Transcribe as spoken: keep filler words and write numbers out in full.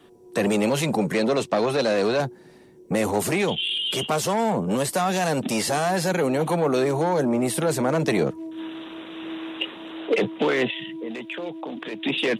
terminemos incumpliendo los pagos de la deuda, me dejó frío. ¿Qué pasó? ¿No estaba garantizada esa reunión como lo dijo el ministro la semana anterior? Eh, pues el hecho concreto y cierto